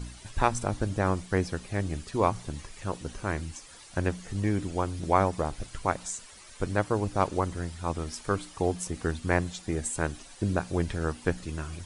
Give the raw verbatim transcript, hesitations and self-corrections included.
I've passed up and down Fraser Canyon too often to count the times, and have canoed one wild rapid twice, but never without wondering how those first gold seekers managed the ascent in that winter of fifty-nine.